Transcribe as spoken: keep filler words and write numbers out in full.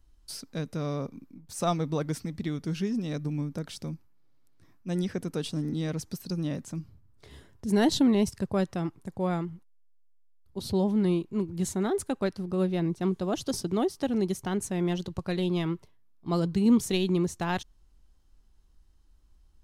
это самый благостный период их жизни, я думаю, так что на них это точно не распространяется. Ты знаешь, у меня есть какой-то такой условный ну, диссонанс какой-то в голове на тему того, что, с одной стороны, дистанция между поколением молодым, средним и старшим